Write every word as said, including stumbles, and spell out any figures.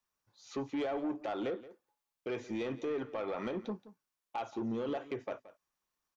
Sufi Abu Taleb, presidente del parlamento, asumió la jefatura.